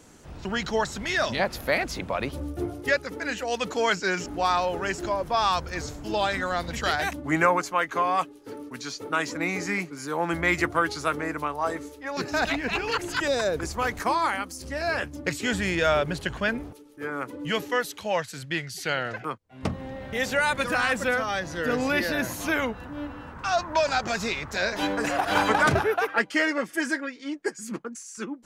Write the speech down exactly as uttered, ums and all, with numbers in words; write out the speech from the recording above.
three-course meal. Yeah, it's fancy, buddy. You have to finish all the courses while Race Car Bob is flying around the track. We know it's my car. We're just nice and easy. This is the only major purchase I've made in my life. You look, you look scared. It's my car. I'm scared. Excuse me, uh, Mister Quinn? Yeah? Your first course is being served. Huh. Here's your appetizer. Delicious yeah. soup. Oh, bon appetit. I can't even physically eat this much soup.